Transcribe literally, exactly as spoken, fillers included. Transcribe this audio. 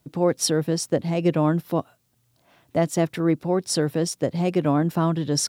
Reports surfaced that Hagedorn fo- That's after reports surfaced that Hagedorn founded a